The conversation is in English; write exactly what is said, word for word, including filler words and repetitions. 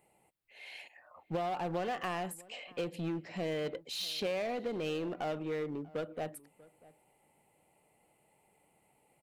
Well, I want to ask if you could share the name of your new book that's